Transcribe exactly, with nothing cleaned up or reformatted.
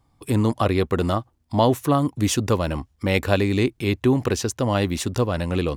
എന്നും അറിയപ്പെടുന്ന മൗഫ്ലാങ് വിശുദ്ധ വനം മേഘാലയയിലെ ഏറ്റവും പ്രശസ്തമായ വിശുദ്ധ വനങ്ങളിലൊന്നാണ്.